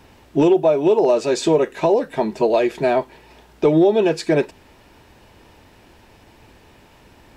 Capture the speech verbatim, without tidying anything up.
little by little, as I saw the color come to life now, the woman that's going to